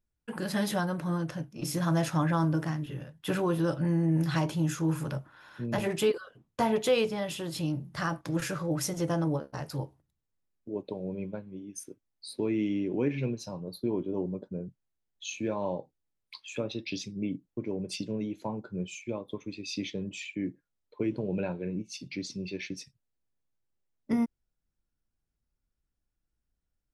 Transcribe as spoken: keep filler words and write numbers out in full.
可是很喜欢跟朋友他一起躺在床上的感觉，就是我觉得嗯还挺舒服的。但嗯，是这个但是这一件事情它不适合我现阶段的我来做。我懂，我明白你的意思，所以我也是这么想的，所以我觉得我们可能需要需要一些执行力，或者我们其中的一方可能需要做出一些牺牲，去推动我们两个人一起执行一些事情。嗯。